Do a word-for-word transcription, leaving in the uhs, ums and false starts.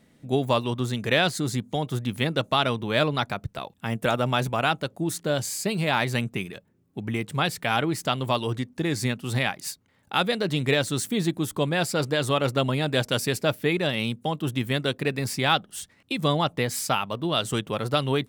O valor dos ingressos e pontos de venda para o duelo na capital. A entrada mais barata custa cem reais a inteira. O bilhete mais caro está no valor de trezentos reais. A venda de ingressos físicos começa às dez horas da manhã desta sexta-feira em pontos de venda credenciados e vão até sábado às oito horas da noite